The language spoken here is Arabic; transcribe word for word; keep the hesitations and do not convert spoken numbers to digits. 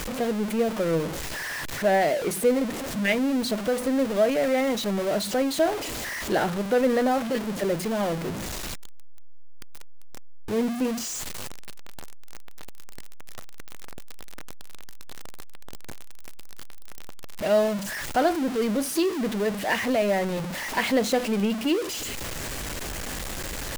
استخدم فيها قرار. فالسن مع اني مش هختار سن صغير يعني عشان ما بقاش طايشه، لا هختار ان انا افضل في الثلاثين على طول. وانتي؟ اه خلاص بتبقي بصي بتبقي في احلى يعني احلى شكل ليكي.